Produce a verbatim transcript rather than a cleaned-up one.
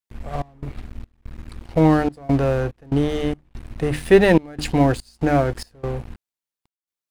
um, horns on the, the knee, they fit in much more snug. So